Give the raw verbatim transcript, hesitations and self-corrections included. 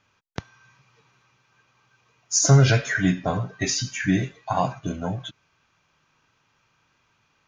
Saint-Jacques-les-Pins est situé à de Nantes.